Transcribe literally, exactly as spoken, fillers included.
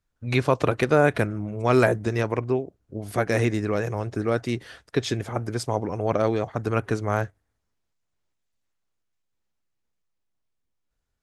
جه فترة كده كان مولع الدنيا برضه، وفجأة هدي دلوقتي. يعني هو انت دلوقتي ما تكتش ان في حد بيسمع ابو الانوار قوي او حد مركز معاه.